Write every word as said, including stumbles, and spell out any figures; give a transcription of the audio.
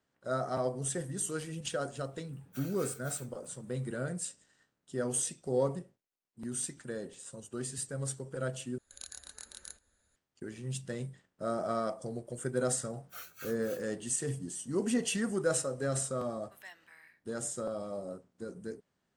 a- a alguns serviços. Hoje a gente já, já tem duas, né? São, ba- são bem grandes, que é o Sicoob e o Sicredi. São os dois sistemas cooperativos que hoje a gente tem a, a- como confederação é, é, de serviço. E o objetivo dessa, dessa, dessa, de- de-